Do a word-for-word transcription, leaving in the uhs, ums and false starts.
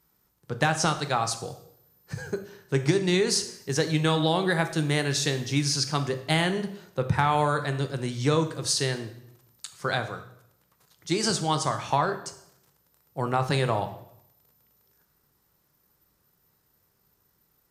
But that's not the gospel. The good news is that you no longer have to manage sin. Jesus has come to end the power and the, and the yoke of sin forever. Jesus wants our heart or nothing at all.